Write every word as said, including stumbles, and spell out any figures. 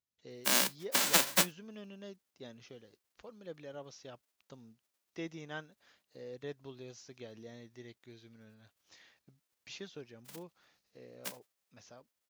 Ee, ya, ya gözümün önüne yani şöyle Formula bir arabası yaptım dediğin an e, Red Bull yazısı geldi yani direkt gözümün önüne. Bir şey soracağım. Bu e, o- mesela